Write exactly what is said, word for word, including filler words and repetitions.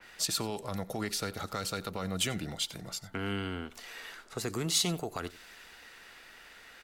思想あの攻撃されて破壊された場合の準備もしていますね。うん、そして軍事侵攻から